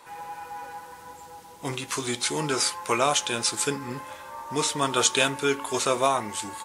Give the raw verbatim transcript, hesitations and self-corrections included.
Um die Position des Polarsterns zu finden, muss man das Sternbild Großer Wagen suchen.